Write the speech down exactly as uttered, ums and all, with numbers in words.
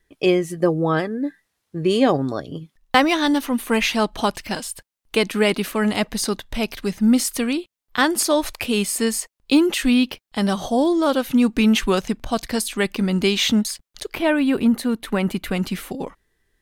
is the one, the only. I'm Johanna from Fresh Hell Podcast. Get ready for an episode packed with mystery, unsolved cases, intrigue, and a whole lot of new binge-worthy podcast recommendations to carry you into twenty twenty-four.